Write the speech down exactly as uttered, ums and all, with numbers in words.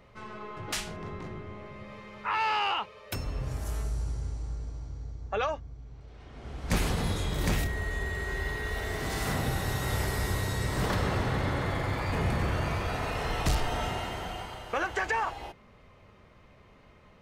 hello Ballabh चाचा,